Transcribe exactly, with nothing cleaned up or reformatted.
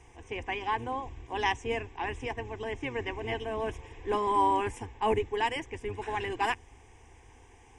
Sí, está llegando. Hola, Sier. A ver si hacemos lo de siempre, te pones los, los auriculares, que soy un poco mal educada.